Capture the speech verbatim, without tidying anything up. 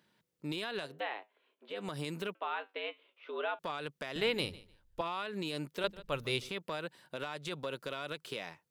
नेहा लगदा ऐ जे महेंद्रपाल ते शूरापाल पैह्‌ले ने पाल नियंत्रत प्रदेशें पर राज्य बरकरार रक्खेआ ऐ।